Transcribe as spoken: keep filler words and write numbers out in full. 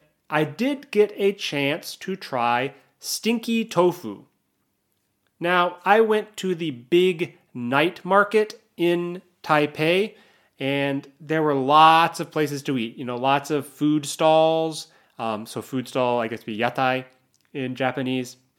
I did get a chance to try stinky tofu. Now, I went to the big night market in Taipei, and there were lots of places to eat. You know, lots of food stalls. Um, so food stall, I guess, would be yatai in Japanese.